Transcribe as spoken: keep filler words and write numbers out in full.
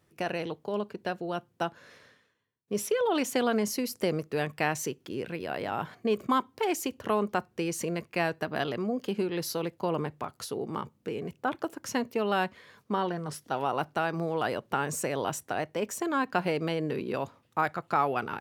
reilu kolmekymmentä vuotta. Niin siellä oli sellainen systeemityön käsikirja ja niitä mappeja sitten rontattiin sinne käytävälle. Munkin hyllyssä oli kolme paksua mappia. Niin tarkoitatko se nyt jollain mallinnostavalla tai muulla jotain sellaista? Että eikö sen aika hei mennyt jo aika kauan